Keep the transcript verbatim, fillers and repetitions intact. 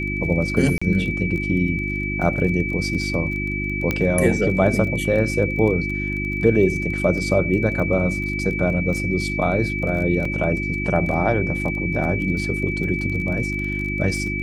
Algumas coisas uhum. a gente tem que aprender por si só. Porque é o que mais acontece é, pô, beleza, tem que fazer sua vida, acaba separando assim dos pais para ir atrás do trabalho, da faculdade, do seu futuro e tudo mais. Mas